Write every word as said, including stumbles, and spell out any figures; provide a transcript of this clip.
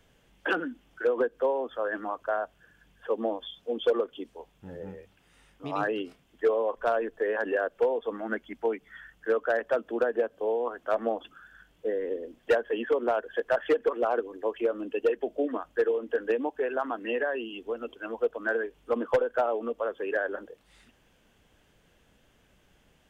creo que todos sabemos acá, somos un solo equipo. Uh-huh. eh, no hay, yo acá y ustedes allá, todos somos un equipo y creo que a esta altura ya todos estamos, eh, ya se hizo largo, se está haciendo largo, lógicamente, ya hay Pucuma, pero entendemos que es la manera y bueno, tenemos que poner lo mejor de cada uno para seguir adelante.